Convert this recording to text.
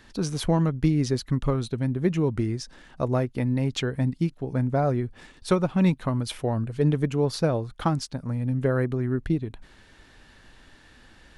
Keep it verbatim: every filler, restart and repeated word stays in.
As the swarm of bees is composed of individual bees, alike in nature and equal in value, so the honeycomb is formed of individual cells, constantly and invariably repeated.